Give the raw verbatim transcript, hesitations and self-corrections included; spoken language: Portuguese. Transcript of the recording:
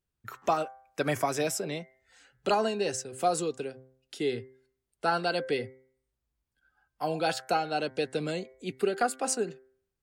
que pá, também faz essa, né? Para além dessa, faz outra, que é, está a andar a pé. Há um gajo que está a andar a pé também e por acaso passa-lhe.